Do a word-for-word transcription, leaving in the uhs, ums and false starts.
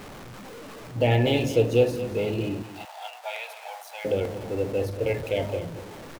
Daniel suggests Bailey, an unbiased outsider, to the desperate captain.